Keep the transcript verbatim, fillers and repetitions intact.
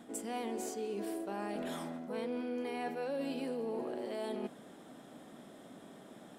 intensified whenever you end.